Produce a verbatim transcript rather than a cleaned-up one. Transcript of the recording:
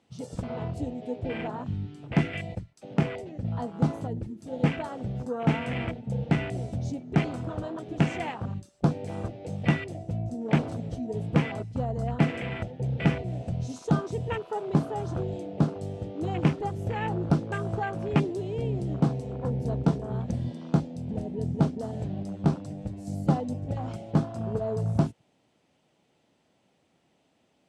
J'ai pris ma tenue de combat. Avec ça ne vous ferez pas le poids. J'ai payé quand même un peu cher pour un truc qui laisse dans la galère. J'ai changé plein de fois de messagerie, mais personne m'a encore dit oui. On t'appellera, blablabla, si ça nous plaît, ouais ouais.